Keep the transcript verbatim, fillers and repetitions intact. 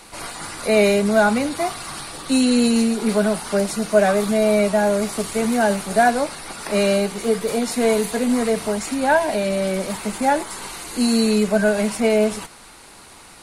eh, nuevamente y, y bueno, pues por haberme dado este premio al jurado. Eh, es el premio de poesía eh, especial y bueno, ese es